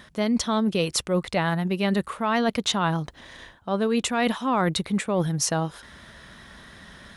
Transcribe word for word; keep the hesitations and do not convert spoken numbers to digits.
Then Tom Gates broke down and began to cry like a child, although he tried hard to control himself.